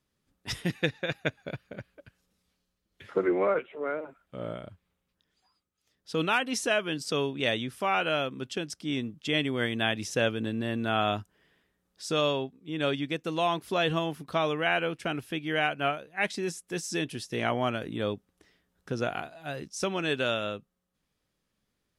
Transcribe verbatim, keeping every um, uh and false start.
Pretty much, man. Uh, so ninety-seven. So yeah, you fought uh, Machunsky in January ninety-seven, and then uh, so you know you get the long flight home from Colorado, trying to figure out. Now, actually, this this is interesting. I want to you know because I, I someone had uh